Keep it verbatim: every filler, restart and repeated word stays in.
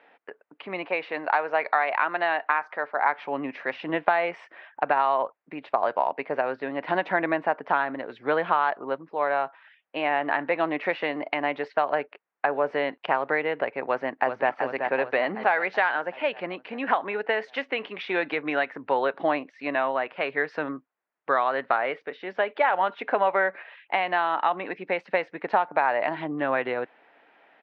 communications, I was like, all right, I'm going to ask her for actual nutrition advice about beach volleyball, because I was doing a ton of tournaments at the time and it was really hot. We live in Florida and I'm big on nutrition, and I just felt like I wasn't calibrated, like it wasn't as best as it could have been. So I reached out and I was like, hey, can you, can you help me with this? Just thinking she would give me like some bullet points, you know, like, hey, here's some broad advice. But she's like, yeah, why don't you come over and uh, I'll meet with you face to face. We could talk about it. And I had no idea.